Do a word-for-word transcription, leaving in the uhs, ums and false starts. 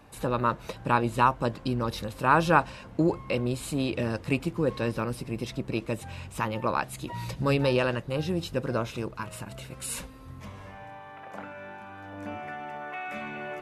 Stavama Pravi zapad i Noćna straža u emisiji kritikuje, to je donosi kritički prikaz Sanja Glovacki. Moje ime je Jelena Knežević, dobrodošli u Ars Artifex.